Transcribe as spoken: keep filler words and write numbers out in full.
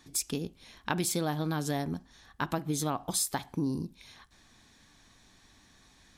vždycky, aby si lehl na zem a pak vyzval ostatní.